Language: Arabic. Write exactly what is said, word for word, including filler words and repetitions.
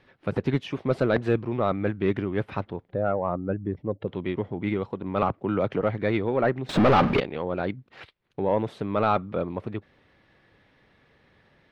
فانت تيجي تشوف مثلا لعيب زي برونو عمال بيجري ويفحت وبتاع وعمال بيتنطط وبيروح وبيجي وياخد الملعب كله اكل رايح جاي، هو لعيب نص ملعب يعني، هو لعيب، هو اه نص الملعب المفروض